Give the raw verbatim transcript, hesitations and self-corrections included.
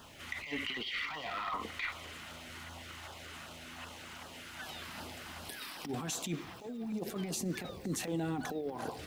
Endlich Feierabend. Du hast die Boje vergessen, Captain Senator.